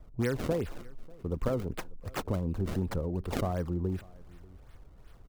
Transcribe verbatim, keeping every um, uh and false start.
"We are safe, for the present," exclaimed Jacinto with a sigh of relief.